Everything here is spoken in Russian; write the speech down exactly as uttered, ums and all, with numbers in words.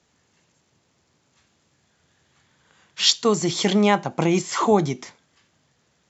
что за херня то происходит